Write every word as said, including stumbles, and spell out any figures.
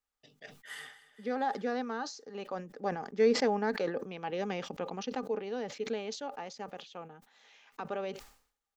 Yo la yo además le cont bueno, yo hice una que lo mi marido me dijo: "Pero, ¿cómo se te ha ocurrido decirle eso a esa persona?". Aprove